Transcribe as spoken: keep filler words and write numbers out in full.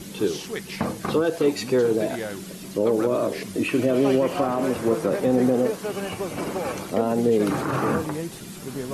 two. So that takes care of that. So uh, you shouldn't have any more problems with the intermittent on the